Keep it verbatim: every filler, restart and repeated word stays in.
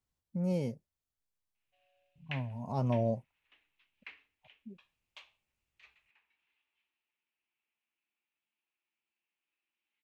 に、うん、あの、